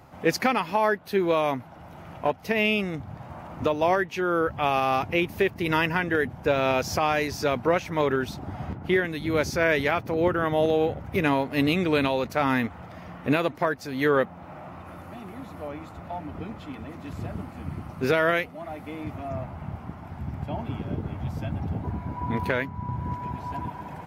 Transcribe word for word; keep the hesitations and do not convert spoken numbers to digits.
It's kind of hard to uh, obtain the larger uh, eight fifty, nine hundred uh, size uh, brush motors here in the U S A. You have to order them all, you know, in England all the time, in other parts of Europe. Man, years ago I used to call Mabuchi and they'd just send them to me. Is that right? The one I gave uh, Tony, uh, they just sent it to him. Okay.